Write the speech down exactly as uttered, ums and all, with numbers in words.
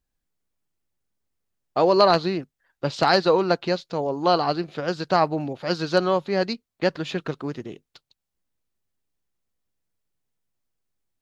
اه والله العظيم. بس عايز اقول لك يا اسطى، والله العظيم في عز تعب امه وفي عز الزنقه اللي هو فيها دي، جات له الشركه الكويتي دي.